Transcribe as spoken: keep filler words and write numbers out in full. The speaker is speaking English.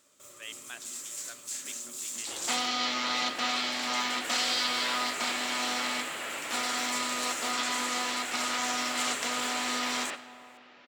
They must be some trick of the